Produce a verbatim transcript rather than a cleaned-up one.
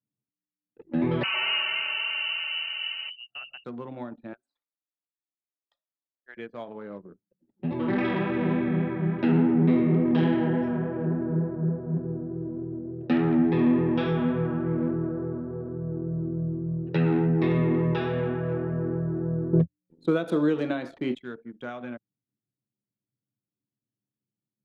It's a little more intense. Here it is all the way over. So that's a really nice feature if you've dialed in a